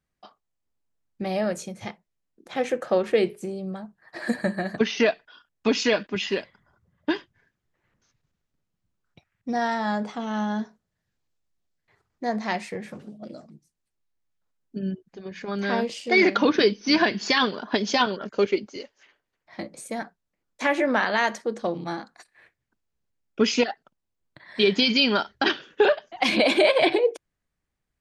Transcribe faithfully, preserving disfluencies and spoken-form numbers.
没有青菜，它是口水鸡吗？不是，不是，不是，那它那它是什么呢？嗯，怎么说呢？它但是口是水鸡很像了，很像了，口水鸡很像，它是麻辣兔头吗？不是，也接近了。